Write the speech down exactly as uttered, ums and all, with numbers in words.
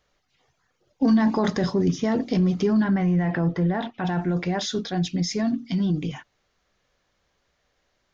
Una corte judicial emitió una medida cautelar para bloquear su transmisión en India.